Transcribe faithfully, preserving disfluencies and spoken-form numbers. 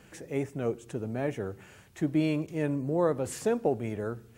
eighth notes to the measure to being in more of a simple meter